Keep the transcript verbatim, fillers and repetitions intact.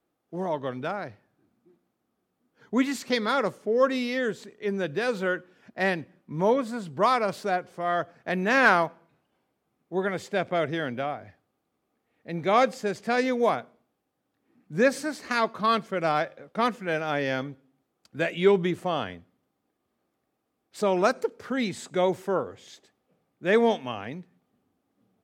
we're all going to die. We just came out of forty years in the desert, and Moses brought us that far, and now we're going to step out here and die. And God says, tell you what, this is how confident I, confident I am that you'll be fine. So let the priests go first. They won't mind.